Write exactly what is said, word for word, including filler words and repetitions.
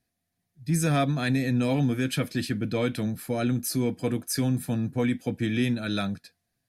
Diese haben eine enorme wirtschaftliche Bedeutung, vor allem zur Produktion von Polypropylen, erlangt.